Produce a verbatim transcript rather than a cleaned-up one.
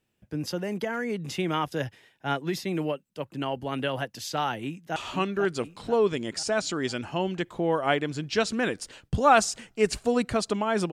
And so then Gary and Tim, after uh, listening to what Doctor Noel Blundell had to say... That, Hundreds that, of clothing, accessories, and home decor items in just minutes. Plus, it's fully customizable.